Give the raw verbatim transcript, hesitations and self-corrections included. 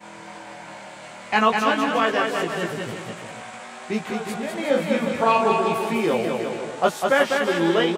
And I'll tell you why that's significant. Because many of you probably feel, especially late